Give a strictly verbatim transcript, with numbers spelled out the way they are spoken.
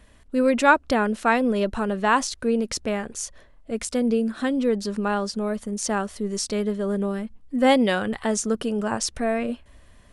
We were dropped down finally upon a vast green expanse, extending hundreds of miles north and south through the state of Illinois, then known as Looking Glass Prairie.